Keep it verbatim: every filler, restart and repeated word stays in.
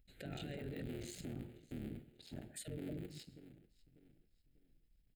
Dai, bellissimo. Mm, sì, Saluto. bellissimo.